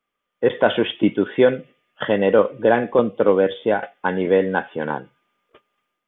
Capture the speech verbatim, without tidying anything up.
Esta sustitución generó gran controversia a nivel nacional.